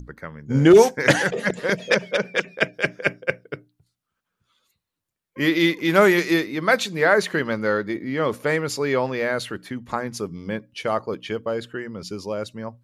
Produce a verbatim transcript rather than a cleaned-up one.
Becoming Dads. Nope. you, you, you know, you, you mentioned the ice cream in there. You know, famously only asked for two pints of mint chocolate chip ice cream as his last meal.